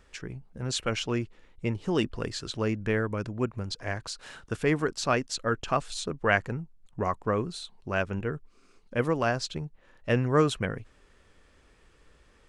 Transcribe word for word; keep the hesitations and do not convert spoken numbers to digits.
tree, and especially in hilly places laid bare by the woodman's axe. The favorite sites are tufts of bracken, rock rose, lavender, everlasting, and rosemary.